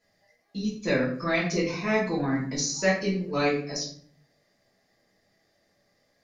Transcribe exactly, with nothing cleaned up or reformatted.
Aether granted Hagorn a second life as